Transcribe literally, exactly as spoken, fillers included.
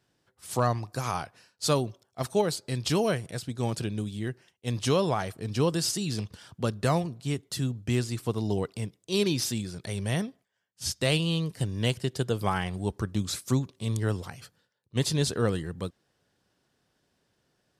from God. So, of course, enjoy as we go into the new year. Enjoy life. Enjoy this season, but don't get too busy for the Lord in any season. Amen. Staying connected to the vine will produce fruit in your life. Mentioned this earlier, but